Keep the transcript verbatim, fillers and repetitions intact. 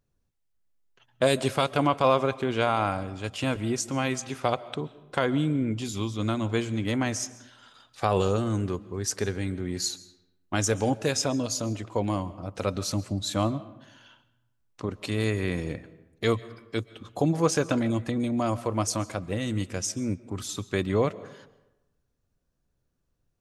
É, de fato é uma palavra que eu já, já tinha visto, mas de fato caiu em desuso, né? Não vejo ninguém mais falando ou escrevendo isso. Mas é bom ter essa noção de como a tradução funciona, porque eu, eu, como você também não tem nenhuma formação acadêmica, assim, curso superior,